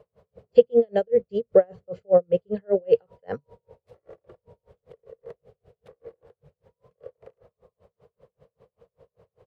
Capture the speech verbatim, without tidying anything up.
taking another deep breath before making her way up them.